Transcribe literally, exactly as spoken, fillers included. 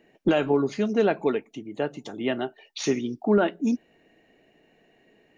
La evolución de la colectividad italiana se vincula